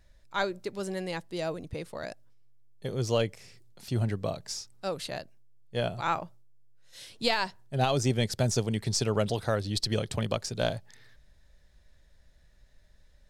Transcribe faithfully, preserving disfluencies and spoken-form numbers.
I wasn't in the F B O when you pay for it. It was like a few hundred bucks. Oh, shit. Yeah. Wow. Yeah. And that was even expensive when you consider rental cars used to be like twenty bucks a day.